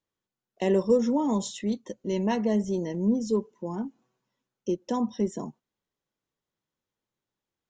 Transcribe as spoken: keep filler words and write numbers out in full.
Elle rejoint ensuite les magazines Mise au point et Temps présent.